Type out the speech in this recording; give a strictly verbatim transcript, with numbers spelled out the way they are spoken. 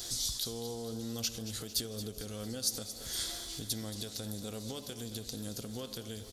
что немножко не хватило до первого места. Видимо, где-то не доработали, где-то не отработали.